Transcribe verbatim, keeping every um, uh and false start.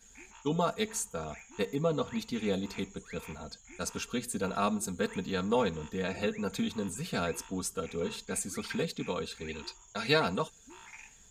Dummer Ex-Star, der immer noch nicht die Realität begriffen hat. Das bespricht sie dann abends im Bett mit ihrem Neuen und der erhält natürlich einen Sicherheitsboost dadurch, dass sie so schlecht über euch redet. Ach ja, noch